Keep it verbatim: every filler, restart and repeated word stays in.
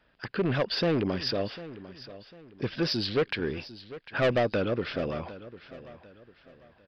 I couldn't help saying to myself, if this is victory, how about that other fellow?